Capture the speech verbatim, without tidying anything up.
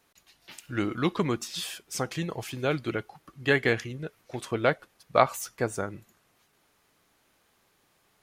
Le Lokomotiv s'incline en finale de la Coupe Gagarine contre l'Ak Bars Kazan.